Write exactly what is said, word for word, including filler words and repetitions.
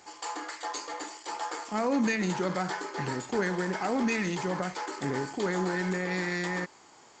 a ó mẹ́rin ìjọba èrè kó ewele a ó mẹ́rin ìjọba èrè kó ewele.